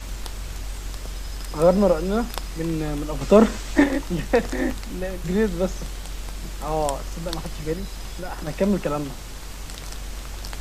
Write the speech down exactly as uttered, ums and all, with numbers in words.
غيرنا رأينا من من افاتار جريد بس. اه تصدق ما خدتش بالي. لا احنا نكمل كلامنا.